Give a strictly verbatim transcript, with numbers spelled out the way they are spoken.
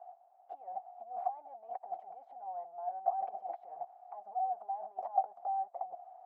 Here, you'll find a mix of traditional and modern architecture, as well as lively tapas bars and